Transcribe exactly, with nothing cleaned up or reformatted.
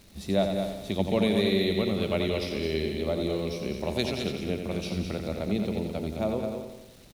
Se compone de, bueno, de varios, eh, de varios eh, procesos. El primer proceso es el pretratamiento con un tamizado,